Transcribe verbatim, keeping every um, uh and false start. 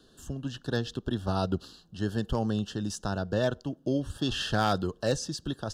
fundo de crédito privado, de eventualmente ele estar aberto ou fechado. Essa explicação